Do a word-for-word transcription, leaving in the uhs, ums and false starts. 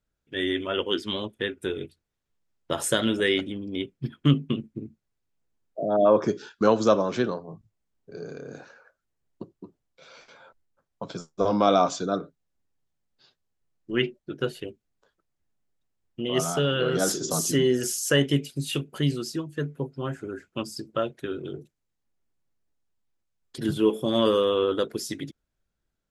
Mais malheureusement, en fait, euh, Barça nous a éliminés. Ah, ok. Mais on vous a vengé, non? Euh, en faisant mal à Arsenal. Oui, tout à fait. Mais Voilà. Le ça, Real s'est senti. c'est, ça a été une surprise aussi, en fait, pour moi. Je ne pensais pas que qu'ils auront euh, la possibilité.